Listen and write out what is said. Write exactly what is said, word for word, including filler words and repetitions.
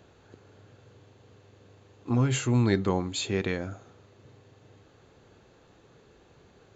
мой шумный дом серия